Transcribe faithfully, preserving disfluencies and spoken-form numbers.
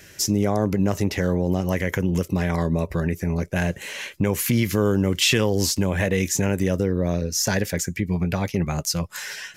in the arm, but nothing terrible. Not like I couldn't lift my arm up or anything like that. No fever, no chills, no headaches, none of the other uh, side effects that people have been talking about. So